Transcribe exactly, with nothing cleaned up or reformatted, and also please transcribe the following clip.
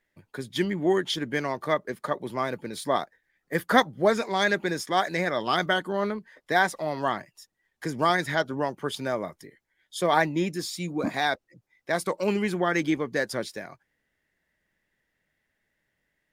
because Jimmy Ward should have been on Kupp if Kupp was lined up in the slot. If Kupp wasn't lined up in the slot and they had a linebacker on them, that's on Ryans because Ryans had the wrong personnel out there. So I need to see what happened. That's the only reason why they gave up that touchdown.